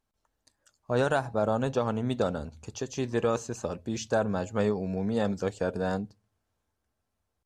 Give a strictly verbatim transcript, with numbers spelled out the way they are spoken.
آیا رهبران جهانی می‌دانند که چه چیزی را سه سال پیش در مجمع عمومی امضا کردند؟